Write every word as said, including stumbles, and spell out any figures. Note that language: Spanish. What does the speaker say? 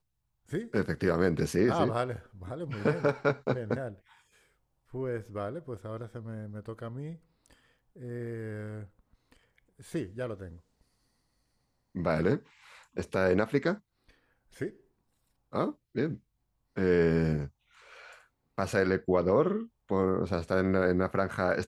¿Sí? Efectivamente, sí, Ah, sí. vale, vale, muy bien. Genial. Pues vale, pues ahora se me, me toca a mí. Eh, sí, ya lo tengo. Vale. ¿Está en África? Sí, Ah, bien. Eh, ¿pasa el Ecuador? Por- o sea, ¿está en, en una franja